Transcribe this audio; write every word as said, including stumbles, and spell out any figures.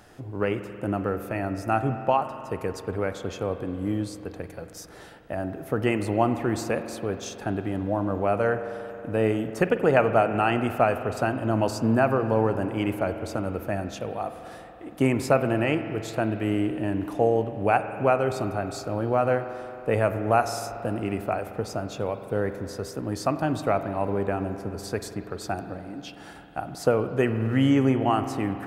rate the number of fans, not who bought tickets, but who actually show up and use the tickets. And for games one through six, which tend to be in warmer weather, they typically have about ninety-five percent and almost never lower than eighty-five percent of the fans show up. Games seven and eight, which tend to be in cold, wet weather, sometimes snowy weather, they have less than eighty-five percent show up very consistently, sometimes dropping all the way down into the sixty percent range. Um, so they really want to